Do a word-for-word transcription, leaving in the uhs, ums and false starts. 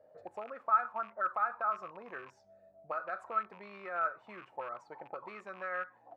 It's only five hundred or five thousand liters, but that's going to be uh, huge for us. We can put these in there.